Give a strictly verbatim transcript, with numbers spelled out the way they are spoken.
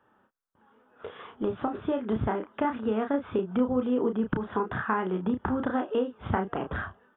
L'essentiel de sa carrière s'est déroulé au dépôt central des poudres et salpêtres.